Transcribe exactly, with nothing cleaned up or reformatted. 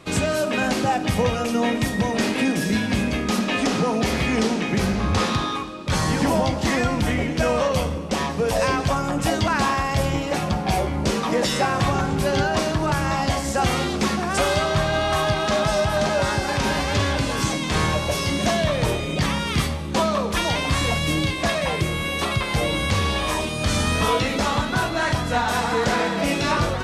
Turn my back for I know you won't kill me. You won't kill me. You won't kill me, no. But I wonder why. Yes, I wonder why sometimes. Hey, whoa, hey. Putting on my black tie.